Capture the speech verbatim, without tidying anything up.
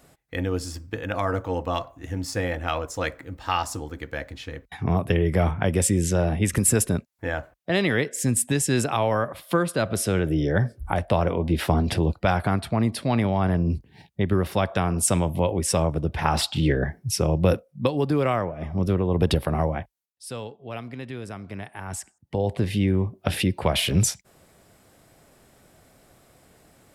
And it was an article about him saying how it's like impossible to get back in shape. Well, there you go. I guess he's uh, he's consistent. Yeah. At any rate, since this is our first episode of the year, I thought it would be fun to look back on twenty twenty-one and maybe reflect on some of what we saw over the past year. So, but but we'll do it our way. We'll do it a little bit different our way. So what I'm going to do is I'm going to ask both of you a few questions.